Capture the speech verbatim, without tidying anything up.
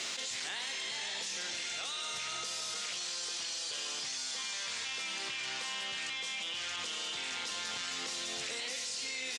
Excuse